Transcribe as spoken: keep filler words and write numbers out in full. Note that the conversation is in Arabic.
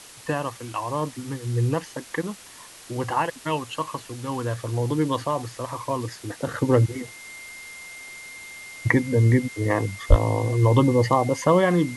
تعرف الأعراض من من نفسك كده، وتعالج بقى وتشخص والجو ده، فالموضوع بيبقى صعب الصراحة خالص، محتاج خبرة كبيرة جدا جدا يعني، فالموضوع بيبقى صعب، بس هو يعني